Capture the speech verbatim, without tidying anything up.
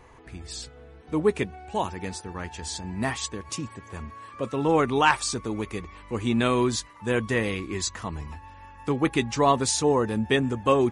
peace. The wicked plot against the righteous and gnash their teeth at them, but the Lord laughs at the wicked, for he knows their day is coming. The wicked draw the sword and bend the bow